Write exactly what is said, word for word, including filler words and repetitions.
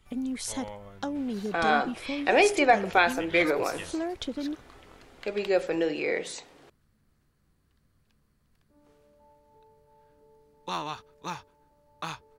And you said oh, only the day um, before. I may see if I can find some bigger ones. Flirted and... It'll be good for New Year's. Wow, wow, wow, ah.